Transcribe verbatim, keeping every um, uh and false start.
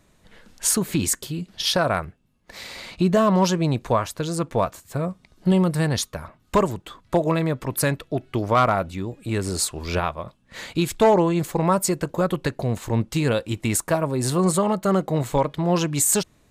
Софийски шаран. И да, може би ни плащаш заплатата, но има две неща. Първото, по-големия процент от това радио я заслужава. И второ, информацията, която те конфронтира и те изкарва извън зоната на комфорт, може би също